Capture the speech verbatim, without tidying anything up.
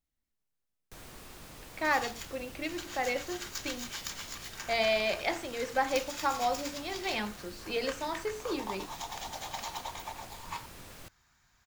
Cara, por incrível que pareça, sim. É, assim, eu esbarrei com famosos em eventos e eles são acessíveis.